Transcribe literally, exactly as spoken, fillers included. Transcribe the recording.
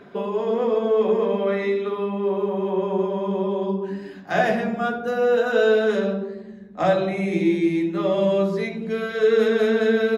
लो Ahmad Ali no जिक्र